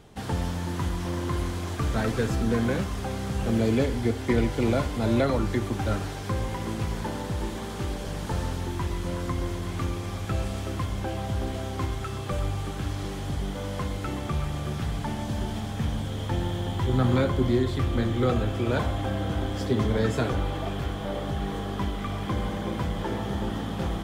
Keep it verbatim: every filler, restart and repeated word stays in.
റായി ഫെസ്റ്റിൻ്റെ തന്നെ നമ്മളതിൽ ഗപ്പികൾക്കുള്ള നല്ല ക്വാളിറ്റി ഫുഡാണ്. ഇത് നമ്മളെ പുതിയ ഷിപ്മെൻറ്റിൽ വന്നിട്ടുള്ള സ്റ്റിംഗ് റൈസ് ആണ്.